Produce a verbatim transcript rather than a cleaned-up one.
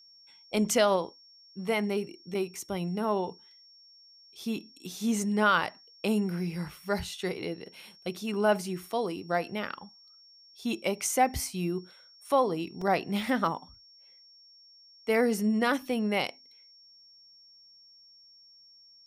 Until then they they explain, no, he he's not angry or frustrated. Like, he loves you fully right now. He accepts you fully right now. There is nothing that